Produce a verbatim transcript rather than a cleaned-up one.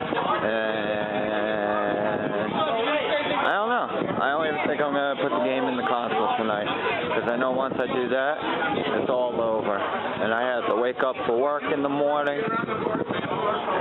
And I don't know. I only think I'm going to put the game in the console tonight. Because I know once I do that, it's all over. And I have to wake up for work in the morning.